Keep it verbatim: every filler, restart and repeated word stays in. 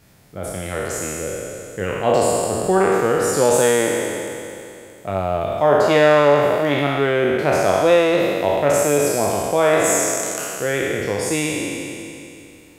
That's going to be hard to see, but here, I'll just record it first. So I'll say uh, R T L three hundred test.wave. I'll press this once or twice. Great, Control C.